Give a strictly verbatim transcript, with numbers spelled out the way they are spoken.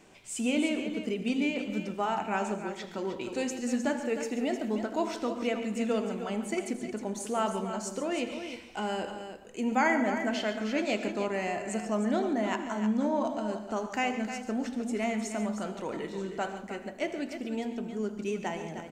съели, употребили в два раза больше калорий. То есть результат этого эксперимента был таков, что при определенном майндсете, при таком слабом настрое, environment, наше окружение, которое захламленное, оно толкает нас к тому, что мы теряем самоконтроль. Результат конкретно этого эксперимента было переедание.